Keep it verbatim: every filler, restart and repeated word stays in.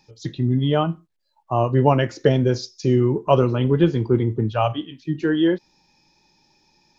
the community on. Uh, we want to expand this to other languages, including Punjabi in future years.